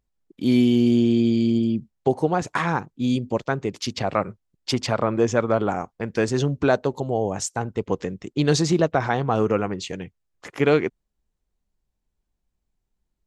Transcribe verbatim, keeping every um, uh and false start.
Y poco más. Ah, y importante, el chicharrón. Chicharrón de cerdo al lado. Entonces es un plato como bastante potente. Y no sé si la tajada de maduro la mencioné. Creo que